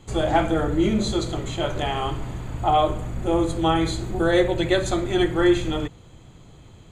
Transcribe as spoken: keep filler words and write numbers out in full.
that have their immune system shut down, uh, those mice were able to get some integration of the